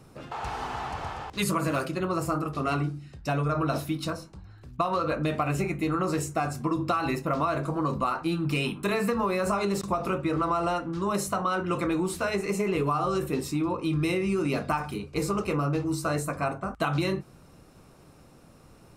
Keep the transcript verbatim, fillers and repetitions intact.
Listo, parceros, aquí tenemos a Sandro Tonali. Ya logramos las fichas. Vamos, me parece que tiene unos stats brutales, pero vamos a ver cómo nos va in-game. tres de movidas hábiles, cuatro de pierna mala, no está mal. Lo que me gusta es ese elevado defensivo y medio de ataque. Eso es lo que más me gusta de esta carta. También